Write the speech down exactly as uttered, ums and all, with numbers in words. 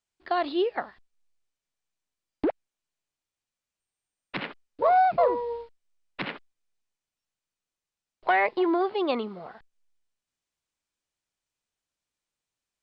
got here? Why aren't you moving anymore?